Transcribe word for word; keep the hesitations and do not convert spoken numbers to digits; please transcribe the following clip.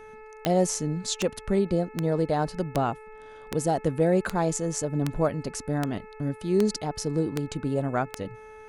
Edison, stripped pretty da- nearly down to the buff, was at the very crisis of an important experiment and refused absolutely to be interrupted.